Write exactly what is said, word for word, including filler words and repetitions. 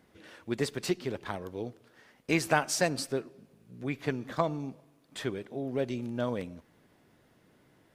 with this particular parable is that sense that we can come to it already knowing